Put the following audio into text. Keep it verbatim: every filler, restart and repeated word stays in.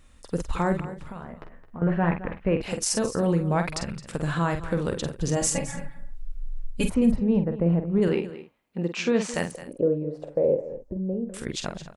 with pardonable pride on the fact that fate had so early marked him for the high privilege of possessing her. It seemed to me that they had really, in the truest sense of the ill-used phrase, been made for each other.